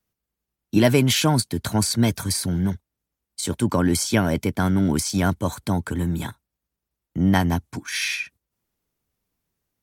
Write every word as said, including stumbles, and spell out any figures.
Il avait une chance de transmettre son nom, surtout quand le sien était un nom aussi important que le mien. Nana Push.